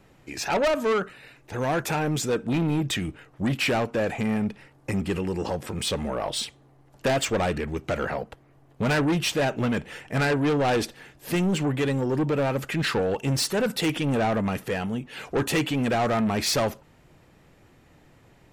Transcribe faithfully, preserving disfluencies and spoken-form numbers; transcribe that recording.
However, there are times that we need to reach out that hand and get a little help from somewhere else. That's what I did with BetterHelp. When I reached that limit and I realized things were getting a little bit out of control, instead of taking it out on my family or taking it out on myself,